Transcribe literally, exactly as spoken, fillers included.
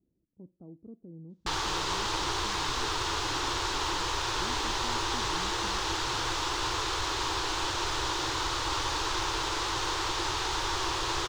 O tau proteinu